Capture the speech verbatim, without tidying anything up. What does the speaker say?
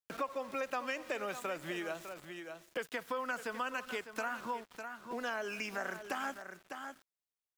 completamente nuestras vidas. Es que fue una semana que trajo una libertad